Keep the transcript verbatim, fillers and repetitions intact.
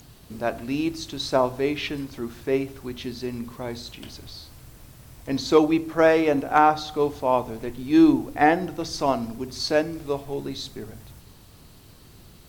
that leads to salvation through faith which is in Christ Jesus. And so we pray and ask, O Father, that you and the Son would send the Holy Spirit